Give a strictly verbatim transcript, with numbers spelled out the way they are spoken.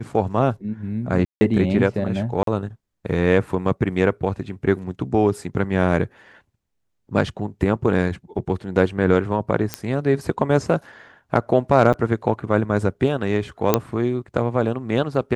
formar, uhum, aí entrei direto experiência, na né? escola, né? É, foi uma primeira porta de emprego muito boa, assim, para minha área. Mas com o tempo, né, as oportunidades melhores vão aparecendo, aí você começa a comparar para ver qual que vale mais a pena, e a escola foi o que estava valendo menos a pena